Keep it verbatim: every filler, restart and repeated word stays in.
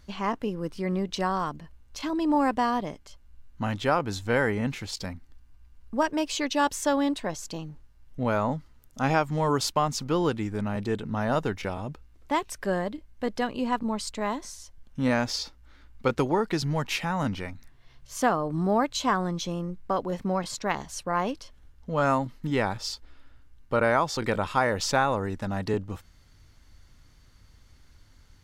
Happy with your new job. Tell me more about it. My job is very interesting. What makes your job so interesting? Well, I have more responsibility than I did at my other job. That's good, but don't you have more stress? Yes, but the work is more challenging. So, more challenging, but with more stress, right? Well, yes, but I also get a higher salary than I did before.